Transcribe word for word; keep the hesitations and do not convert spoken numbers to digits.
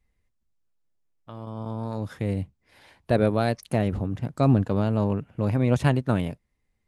อ๋อโอเคแต่แบบว่าไก่ผมก็เหมือนกับว่าเราโรยให้มันมีรสชาตินิดหน่อยอ่ะ